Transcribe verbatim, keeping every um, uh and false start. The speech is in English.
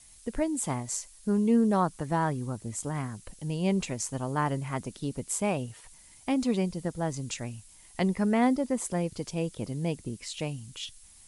The princess, who knew not the value of this lamp and the interest that Aladdin had to keep it safe, entered into the pleasantry and commanded the slave to take it and make the exchange.